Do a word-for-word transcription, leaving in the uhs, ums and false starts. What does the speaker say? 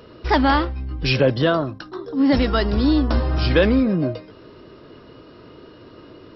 Ça va? Je vais bien. Vous avez bonne mine. Je vais mine.